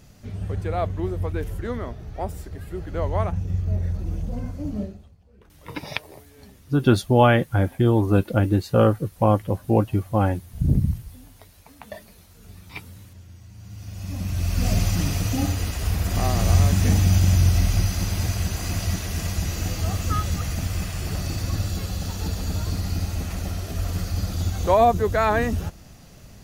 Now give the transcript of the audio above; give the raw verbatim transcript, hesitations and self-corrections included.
Vou tirar a blusa, fazer frio, meu. Nossa, que frio que deu agora. That is why I feel that I deserve a part of what you find. Top o carro, hein?